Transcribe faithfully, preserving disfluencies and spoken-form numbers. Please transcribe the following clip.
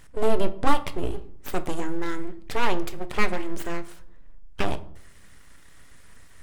"Lady Blakeney," said the young man, trying to recover himself. "I